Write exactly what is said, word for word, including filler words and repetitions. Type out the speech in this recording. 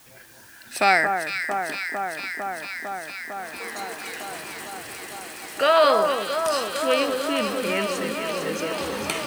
Fire. Fire. Fire. Fire. Fire. Fire. Fire. Fire. Go. Go. Go. Go.